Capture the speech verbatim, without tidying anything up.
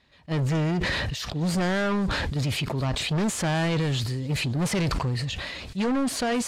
de exclusão, de dificuldades financeiras, de, enfim, de uma série de coisas. E eu não sei se